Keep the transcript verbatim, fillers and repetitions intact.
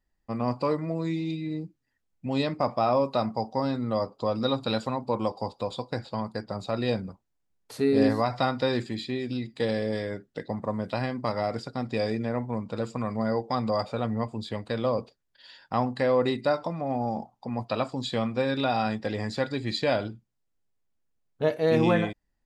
No, no estoy muy, muy empapado tampoco en lo actual de los teléfonos por lo costosos que son, que están saliendo. Es Sí, bastante difícil que te comprometas en pagar esa cantidad de dinero por un teléfono nuevo cuando hace la misma función que el otro. Aunque ahorita como, como está la función de la inteligencia artificial e- es buena,